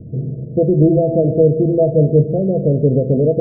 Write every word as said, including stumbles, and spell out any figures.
প্রতি দুই মাস অন্তর, তিন মাস অন্তর, ছয় মাস অন্তর যখন এরকম